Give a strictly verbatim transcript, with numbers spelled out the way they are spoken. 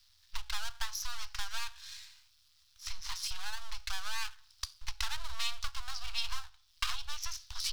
a cada paso, de cada sensación, de cada, de cada momento que hemos vivido. Hay veces